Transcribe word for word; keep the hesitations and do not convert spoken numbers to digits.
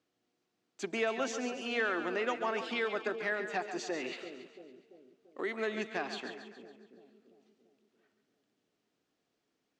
To be a listening ear when they don't want to hear what their parents have to say, or even their youth pastor.